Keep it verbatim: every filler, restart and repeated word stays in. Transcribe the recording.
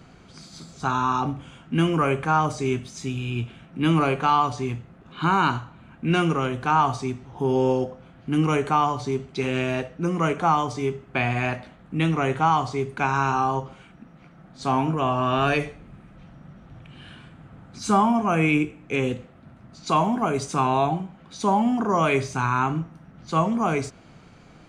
สามหนึ่งร้อยเก้าสิบสี่หนึ่งร้อยเก้าสิบห้าหนึ่งร้อยเก้าสิบหกหนึ่งร้อยเก้าสิบเจ็ดหนึ่งร้อยเก้าสิบแปดหนึ่งร้อยเก้าสิบเก้าสองร้อยสองร้อยเอ็ดสองร้อยสองสองร้อยสามสองร้อย